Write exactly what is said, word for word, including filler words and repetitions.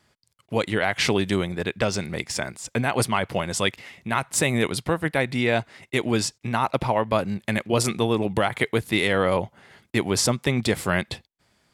what you're actually doing that it doesn't make sense. And that was my point. It's like, not saying that it was a perfect idea. It was not a power button, and it wasn't the little bracket with the arrow. It was something different.